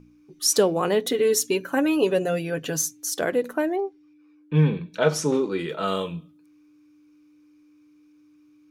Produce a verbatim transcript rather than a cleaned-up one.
still wanted to do speed climbing even though you had just started climbing? Mm, absolutely. Um,